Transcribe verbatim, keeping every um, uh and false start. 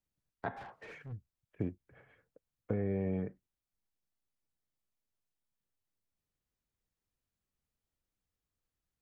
Sí. Eh,